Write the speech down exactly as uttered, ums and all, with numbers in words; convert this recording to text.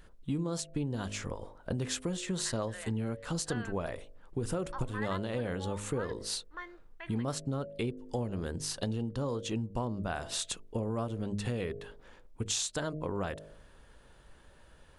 You must be natural and express yourself in your accustomed way, without putting on airs or frills. You must not ape ornaments and indulge in bombast or rhodomontade, which stamp a right